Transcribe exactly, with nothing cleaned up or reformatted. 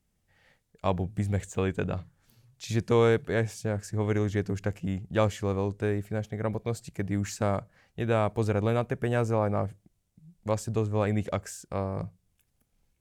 Alebo by sme chceli teda. Čiže to je, ja si hovoril, že je to už taký ďalší level tej finančnej gramotnosti, kedy už sa nedá pozerať len na tie peniaze, ale aj na vlastne dosť veľa iných aks, uh,